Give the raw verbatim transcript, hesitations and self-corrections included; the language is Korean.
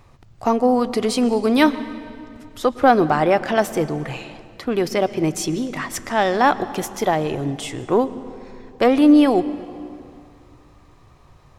광고 후 들으신 곡은요, 소프라노 마리아 칼라스의 노래, 툴리오 세라핀의 지휘, 라스칼라 오케스트라의 연주로 벨리니 오